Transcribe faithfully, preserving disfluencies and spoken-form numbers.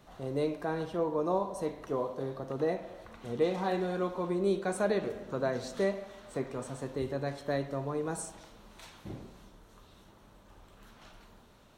年間標語の説教ということで、礼拝の喜びに生かされると題して説教させていただきたいと思います。